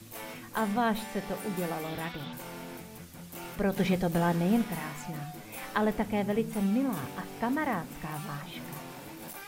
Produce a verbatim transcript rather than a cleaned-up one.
A vášce to udělalo radost. Protože to byla nejen krásná, ale také velice milá a kamarádská váška.